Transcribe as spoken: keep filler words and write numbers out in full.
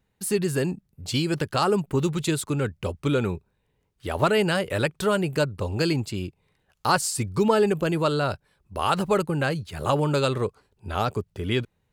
Citizen జీవితకాలం పొదుపు చేసుకున్న డబ్బులను ఎవరైనా ఎలక్ట్రానిక్గా దొంగిలించి, ఆ సిగ్గుమాలిన పని వల్ల బాధపడకుండా ఎలా ఉండగలరో నాకు తెలియదు.